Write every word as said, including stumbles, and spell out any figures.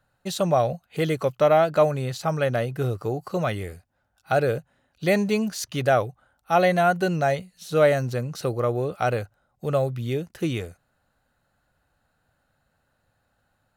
बे समाव हेलिकप्तारा गावनि सामलायनाय गोहोखौ खोमायो आरो लेन्दिं स्किदआव आलायना दोननाय जयानजों सौग्रावो आरो उनाव बियो थैयो।